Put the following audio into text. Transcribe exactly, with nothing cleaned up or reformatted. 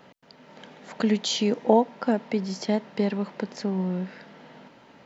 включи окко пятьдесят первых поцелуев